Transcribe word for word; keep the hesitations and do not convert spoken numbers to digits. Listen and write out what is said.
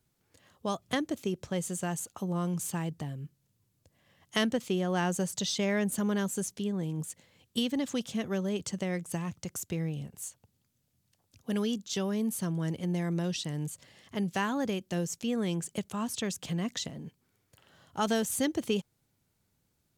while empathy places us alongside them. Empathy allows us to share in someone else's feelings, even if we can't relate to their exact experience. When we join someone in their emotions and validate those feelings, it fosters connection. Although sympathy